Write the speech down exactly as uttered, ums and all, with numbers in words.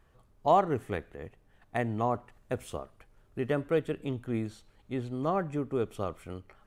or reflected and not absorbed. The temperature increase is not due to absorption